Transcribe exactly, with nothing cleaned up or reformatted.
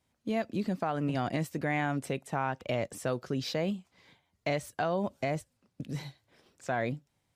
Yep, you can follow me on Instagram, TikTok at So Cliche, S O S, sorry,